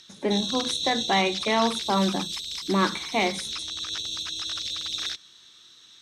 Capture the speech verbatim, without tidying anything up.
been hosted by Dell's founder, Mark Hurst.